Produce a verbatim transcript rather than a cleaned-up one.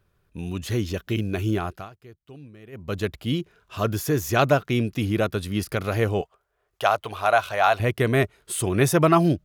मुझे यकीन नहीं आता कि तुम मेरे बजट की हद से ज़्यादा कीमती हीरा तजवीज़ कर रहे हो! क्या तुम्हारा ख़याल है कि मैं सोने से बना हूँ?